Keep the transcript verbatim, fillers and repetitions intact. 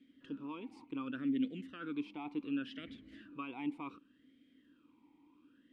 Treppenholz. Genau, da haben wir eine Umfrage gestartet in der Stadt, weil einfach